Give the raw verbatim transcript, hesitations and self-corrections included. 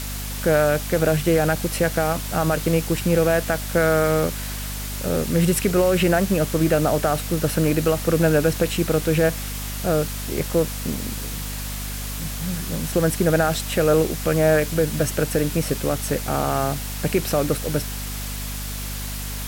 k, ke vraždě Jana Kuciaka a Martiny Kušnírové, tak mi vždycky bylo žinantní odpovídat na otázku, zda jsem někdy byla v podobném nebezpečí, protože jako slovenský novinář čelil úplně jakoby bezprecedentní situaci a taky psal dost o bez